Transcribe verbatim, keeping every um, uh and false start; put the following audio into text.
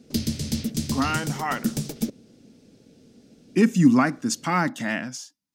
Grind harder. If you like this podcast,